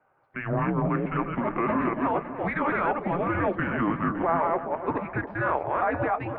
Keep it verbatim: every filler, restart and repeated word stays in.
We do know. We do know. Wow. Look at now. I think